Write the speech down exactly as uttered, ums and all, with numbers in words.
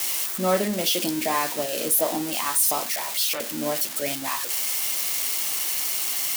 Northern Michigan Dragway is the only asphalt drag strip north of Grand Rapids.